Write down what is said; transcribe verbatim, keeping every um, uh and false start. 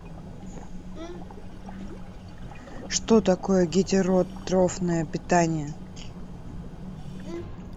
что такое гетеротрофное питание?